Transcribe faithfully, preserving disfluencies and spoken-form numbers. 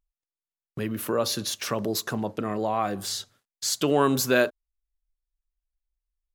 Maybe for us, it's troubles come up in our lives, storms that